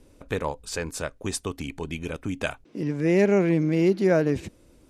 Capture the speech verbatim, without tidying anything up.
però senza questo tipo di gratuità. Il vero rimedio alle